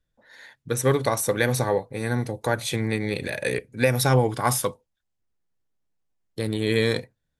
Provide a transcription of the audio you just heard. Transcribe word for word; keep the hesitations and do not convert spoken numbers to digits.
بس برضه بتعصب، لعبة صعبة يعني، أنا متوقعتش إن إن- لا، لعبة صعبة وبتعصب يعني.